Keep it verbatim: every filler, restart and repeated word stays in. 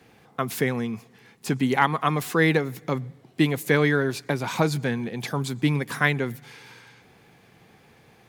I'm failing to be. I'm, I'm afraid of, of being a failure as, as a husband in terms of being the kind of